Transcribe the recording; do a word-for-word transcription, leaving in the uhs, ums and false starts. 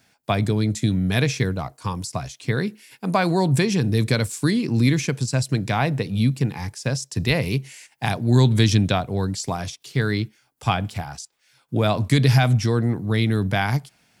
by going to metashare.com slash carry, and by World Vision. They've got a free leadership assessment guide that you can access today at worldvision.org slash carry podcast. Well, good to have Jordan Raynor back.